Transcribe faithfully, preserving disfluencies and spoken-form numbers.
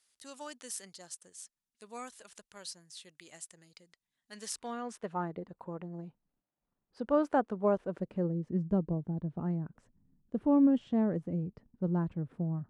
To avoid this injustice, the worth of the persons should be estimated, and the spoils divided accordingly. Suppose that the worth of Achilles is double that of Ajax. The former's share is eight, the latter four.